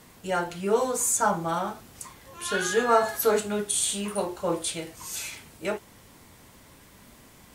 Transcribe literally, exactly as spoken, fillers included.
jak ja sama przeżyła coś, no cicho kocie. Ja